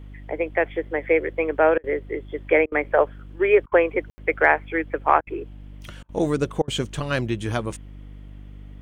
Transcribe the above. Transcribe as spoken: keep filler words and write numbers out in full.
I think that's just my favorite thing about it is, is just getting myself reacquainted with the grassroots of hockey. Over the course of time, did you have a